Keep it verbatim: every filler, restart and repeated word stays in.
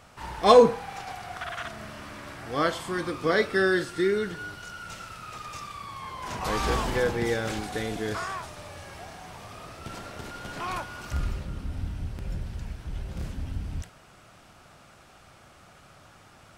Oh! Watch for the bikers, dude! Alright, this is gonna be, um, dangerous.